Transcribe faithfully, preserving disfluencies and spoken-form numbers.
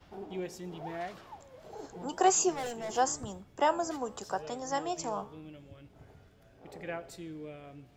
ю эс Indy Mag. Некрасивое имя, Жасмин. Прямо из мультика. Ты не заметила?